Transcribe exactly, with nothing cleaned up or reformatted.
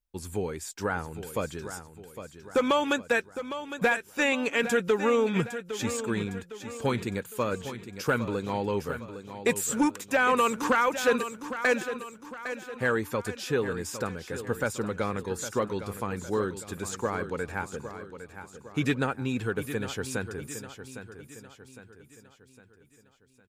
voice drowned Fudge's. The moment that the moment that thing entered the room, she screamed, pointing at Fudge, trembling all over. It swooped down on Crouch and and Harry felt a chill in his stomach as Professor McGonagall struggled to find words to describe what had happened. He did not need her to finish her sentence.